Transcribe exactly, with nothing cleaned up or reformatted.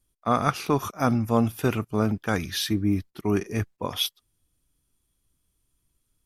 A allwch anfon ffurflen gais i fi drwy e-bost?